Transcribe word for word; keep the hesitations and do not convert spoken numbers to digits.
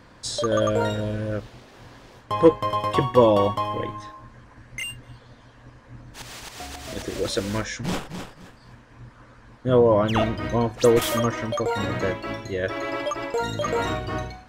It's uh, Pokeball. Wait. If it was a mushroom. No, well, I mean one of those mushroom Pokemon that, yeah.